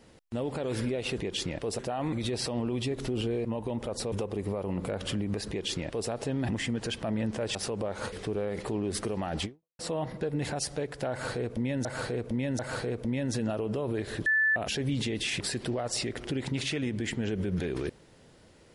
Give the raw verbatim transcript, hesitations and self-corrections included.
Nauka rozwija się bezpiecznie. Poza tam, gdzie są ludzie, którzy mogą pracować w dobrych warunkach, czyli bezpiecznie. Poza tym musimy też pamiętać o osobach, które Król zgromadził. O pewnych aspektach międzach, międzach, międzynarodowych, a przewidzieć sytuacje, których nie chcielibyśmy, żeby były.